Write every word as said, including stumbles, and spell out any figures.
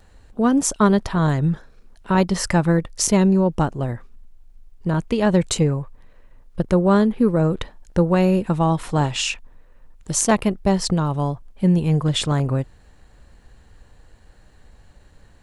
Once on a time, I discovered Samuel Butler, not the other two, but the one who wrote The Way of All Flesh, the second best novel in the English language.